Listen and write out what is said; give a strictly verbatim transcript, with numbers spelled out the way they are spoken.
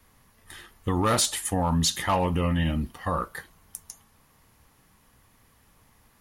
The rest forms Caledonian Park.